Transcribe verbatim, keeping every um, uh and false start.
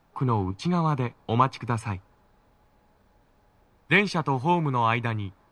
区の内側でお待ちください。電車とホームの間に